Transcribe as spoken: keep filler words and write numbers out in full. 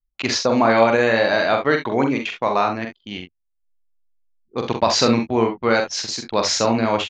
questão maior é a vergonha de falar, né, que eu tô passando por por essa situação, né, eu acho